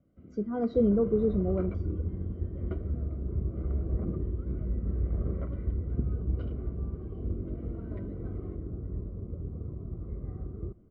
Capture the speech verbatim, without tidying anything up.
其他的事情都不是什么问题。